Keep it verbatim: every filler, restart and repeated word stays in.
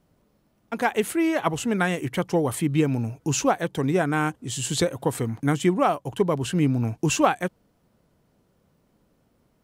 Anka efri abosome nan etwato wa fibia mu no osu a eto ne ya na isusu se ekofem nanso ewura October abosome mu no osu a